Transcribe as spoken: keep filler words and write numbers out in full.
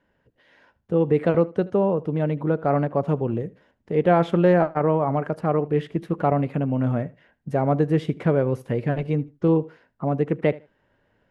তো বেকারত্বে তো তুমি অনেকগুলো কারণে কথা বললে। তো এটা আসলে আরো আমার কাছে আরো বেশ কিছু কারণ এখানে মনে হয়, যে আমাদের যে শিক্ষা ব্যবস্থা এখানে কিন্তু আমাদেরকে